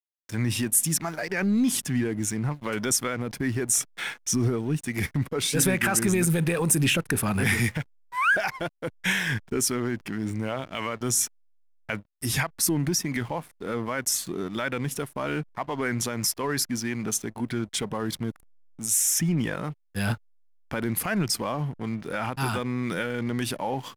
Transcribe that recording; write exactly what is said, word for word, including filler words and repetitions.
den ich jetzt diesmal leider nicht wieder gesehen habe, weil das wäre natürlich jetzt so eine richtige Maschine. Das wäre krass gewesen. gewesen, wenn der uns in die Stadt gefahren hätte. Das wäre wild gewesen, ja. Aber das, ich habe so ein bisschen gehofft, war jetzt leider nicht der Fall, habe aber in seinen Stories gesehen, dass der gute Jabari Smith Senior ja. bei den Finals war und er hatte ah. dann äh, nämlich auch